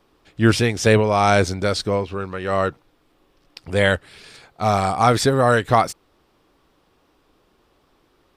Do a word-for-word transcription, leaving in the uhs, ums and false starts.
you're seeing Sableyes and Death Skulls were in my yard there. Uh, obviously, I've already caught